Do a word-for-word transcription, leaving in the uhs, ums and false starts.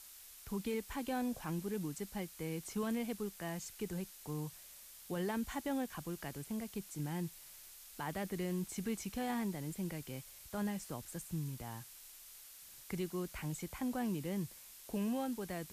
독일 파견 광부를 모집할 때 지원을 해볼까 싶기도 했고 월남 파병을 가볼까도 생각했지만 맏아들은 집을 지켜야 한다는 생각에 떠날 수 없었습니다. 그리고 당시 탄광밀은 공무원보다도